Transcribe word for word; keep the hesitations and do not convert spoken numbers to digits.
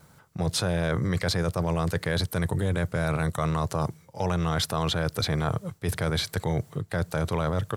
Mutta se, mikä siitä tavallaan tekee sitten niin G D P R:n kannalta olennaista on se, että siinä pitkälti sitten kun käyttäjä tulee verkko,